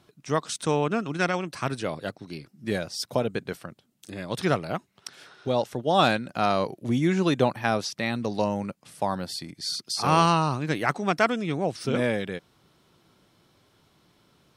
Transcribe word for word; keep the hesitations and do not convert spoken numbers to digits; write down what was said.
drugstore는 우리나라하고 좀 다르죠, 약국이. Yes, quite a bit different. 예, 어떻게 달라요? Well, for one, uh, we usually don't have standalone pharmacies. So... 아, 그러니까 약국만 따로 있는 경우가 없어요? 네, 네.